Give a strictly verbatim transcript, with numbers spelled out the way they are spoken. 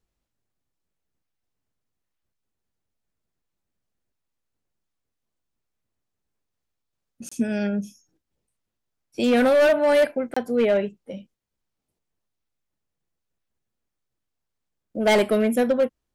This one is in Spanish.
Mm, si yo no duermo hoy es culpa tuya, ¿viste? Dale, comienza tú porque